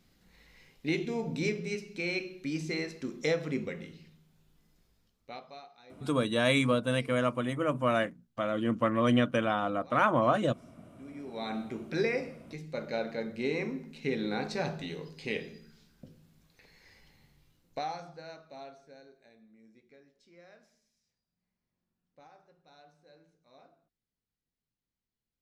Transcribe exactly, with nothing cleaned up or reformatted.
Ritu, give these cake pieces to everybody. Papa, I... Tú ves, ya ahí va a tener que ver la película para, para, para no dañarte la, la trama, vaya. Do you want to play? किस प्रकार का game खेलना चाहती हो? खेल. Pass the parcel and musical chairs. Pass the parcels or